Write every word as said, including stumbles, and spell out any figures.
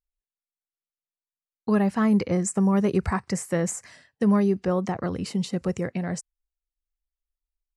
What I find is the more that you practice this, the more you build that relationship with your inner